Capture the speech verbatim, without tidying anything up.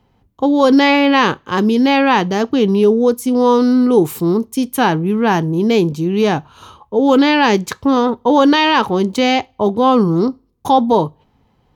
Owó náírà, àmì náírà àdápè ní owó tí wọ́n ń lò fún títà-rírà ní Nàìjíríà. Owó náírà kan owó náírà kan jẹ́ ọgọ́rùn-ún kọ́bọ̀.